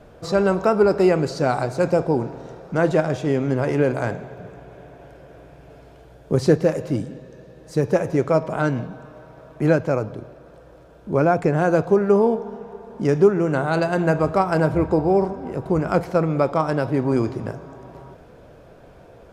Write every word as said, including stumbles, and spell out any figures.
وسلم قبل قيام الساعة ستكون، ما جاء شيء منها إلى الآن، وستأتي ستأتي قطعا بلا تردد. ولكن هذا كله يدلنا على أن بقاءنا في القبور يكون أكثر من بقاءنا في بيوتنا.